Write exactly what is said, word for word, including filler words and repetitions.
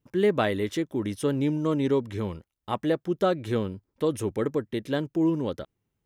आपले बायलेचे कुडीचो निमणो निरोप घेवन, आपल्या पुताक घेवन, तो झोपडपट्टेंतल्यान पळून वता.